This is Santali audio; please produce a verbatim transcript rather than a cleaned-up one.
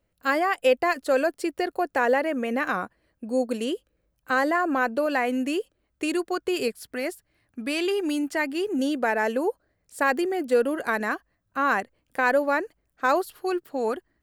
ᱟᱭᱟᱜ ᱮᱴᱟᱜ ᱪᱚᱞᱚᱛ ᱪᱤᱛᱟᱹᱨ ᱠᱚ ᱛᱟᱞᱟᱨᱮ ᱢᱮᱱᱟᱜᱼᱟ ᱜᱩᱜᱽᱞᱤ, ᱟᱞᱟ ᱢᱳᱫᱽᱫᱟᱞᱟᱤᱱᱫᱤ, ᱛᱤᱨᱩᱯᱚᱛᱤ ᱮᱠᱥᱯᱨᱮᱥ, ᱵᱮᱞᱤ ᱢᱤᱱᱪᱟᱜᱤ ᱱᱤ ᱵᱟᱨᱟᱞᱩ, ᱥᱟᱫᱤ ᱢᱮ ᱡᱟᱹᱨᱩᱨ ᱟᱱᱟ ᱟᱨ ᱠᱟᱨᱳᱣᱟᱱ, ᱦᱟᱣᱩᱥᱯᱷᱩᱞ ᱯᱷᱳᱨ